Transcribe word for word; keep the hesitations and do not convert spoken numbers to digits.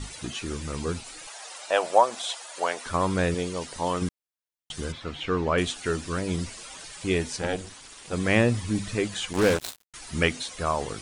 that she remembered, at once, when commenting upon the business of Sir Leicester Grange, he had said, "The man who takes risks makes dollars."